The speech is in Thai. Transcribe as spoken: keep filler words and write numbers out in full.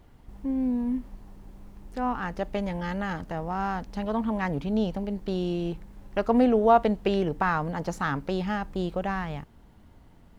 อืมก็อาจจะเป็นอย่างนั้นอ่ะแต่ว่าฉันก็ต้องทำงานอยู่ที่นี่ต้องเป็นปีแล้วก็ไม่รู้ว่าเป็นปีหรือเปล่ามันอาจจะสามปีห้าปีก็ได้อ่ะ